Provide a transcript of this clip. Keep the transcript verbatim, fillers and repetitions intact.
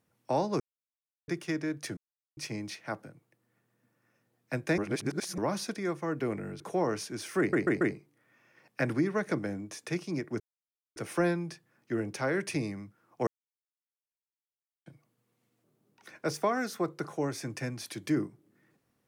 all of dedicated to change happen. And thanks to the generosity of our donors, the course is free, free, and we recommend taking it with a friend, your entire team, or as far as what the course intends to do,